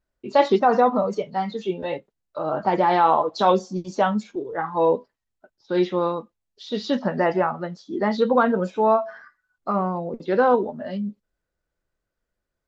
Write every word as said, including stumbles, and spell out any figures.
在学校交朋友简单，就是因为呃大家要朝夕相处，然后所以说是是存在这样的问题。但是不管怎么说，嗯、我觉得我们